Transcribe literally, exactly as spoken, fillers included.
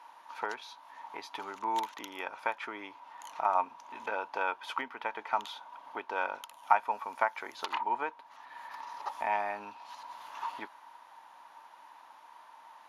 first is to remove the uh, factory, um, the, the screen protector comes with the iPhone from factory, so remove it, and you